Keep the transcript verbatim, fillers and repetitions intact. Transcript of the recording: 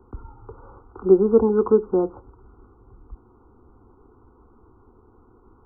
телевизор не выключать